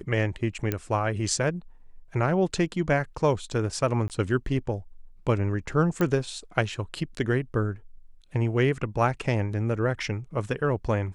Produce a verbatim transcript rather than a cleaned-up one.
man teach me to fly," he said, "and I will take you back close to the settlements of your people. But in return for this, I shall keep the great bird." And he waved a black hand in the direction of the aeroplane.